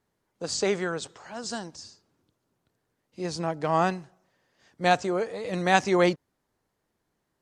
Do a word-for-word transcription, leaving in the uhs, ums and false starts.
The Savior is present. He is not gone. Matthew in Matthew eight.